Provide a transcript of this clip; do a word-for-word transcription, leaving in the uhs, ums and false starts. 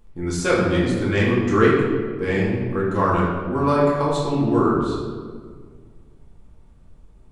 In the seventies, the name of Drake, Bang, or Garnet were like household words.